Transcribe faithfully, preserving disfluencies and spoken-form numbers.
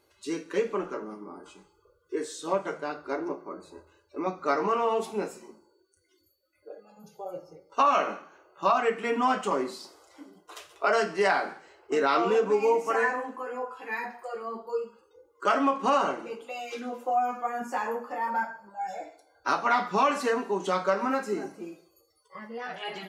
જે કંઈ પણ કરવામાં આવશે એ સો ટકા કર્મફળ છે, એમાં કર્મનો અંશ નથી. ફળ ફળ એટલે નો ચોઈસ, ફરજિયાત એ રામને ભોગવવું પડે. સારું કરો ખરાબ કરો કોઈ કર્મ ફળ એટલે એનું ફળ પણ સારું ખરાબ મળે. આપણા ફળ છે એમ કહું છું, આ કર્મ નથી.